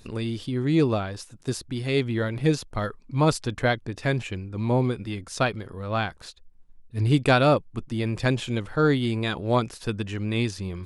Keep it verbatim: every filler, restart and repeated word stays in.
He realized that this behavior on his part must attract attention the moment the excitement relaxed, and he got up with the intention of hurrying at once to the gymnasium.